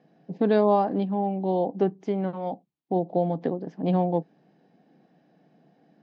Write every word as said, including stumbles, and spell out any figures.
それは日本語、どっちの方向もってことですか？日本語